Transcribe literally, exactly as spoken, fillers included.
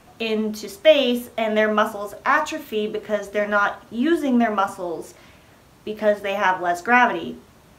into space and their muscles atrophy because they're not using their muscles because they have less gravity.